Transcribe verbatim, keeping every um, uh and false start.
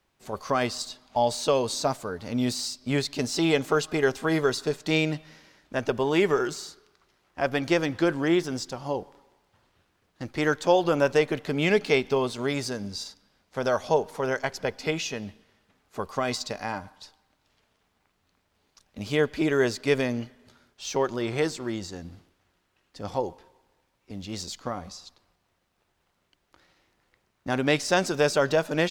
For Christ also suffered. And you, you can see in First Peter three, verse fifteen, that the believers have been given good reasons to hope. And Peter told them that they could communicate those reasons for their hope, for their expectation for Christ to act. And here Peter is giving shortly his reason to hope in Jesus Christ. Now, to make sense of this, our definition